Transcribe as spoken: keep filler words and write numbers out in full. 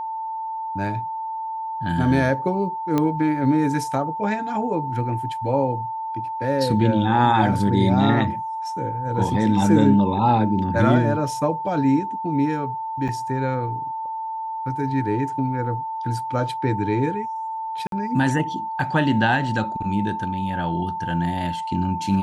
né? Na minha Ah, época, eu, eu, me, eu me exercitava correndo na rua, jogando futebol, subindo em pique-pega, ah, subindo em árvore, árvore. né? Era assim que Correndo, nadando você... no lago, no Era, rio. era só o palito, comia besteira até direito, comia era aqueles pratos de pedreiro e tinha nem... Mas é que a qualidade da comida também era outra, né? Acho que não tinha